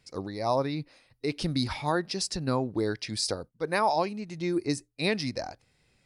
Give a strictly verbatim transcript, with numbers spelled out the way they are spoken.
a reality, it can be hard just to know where to start. But now all you need to do is Angie that.